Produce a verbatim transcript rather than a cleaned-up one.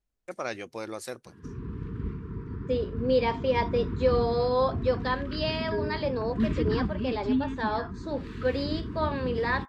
para yo poderlo hacer, pues. Sí, mira, fíjate, yo, yo cambié una Lenovo que tenía porque el año pasado sufrí con mi laptop